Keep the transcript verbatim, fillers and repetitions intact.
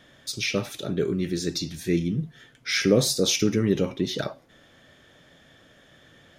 Wissenschaft an der Universität Wien, schloss das Studium jedoch nicht ab.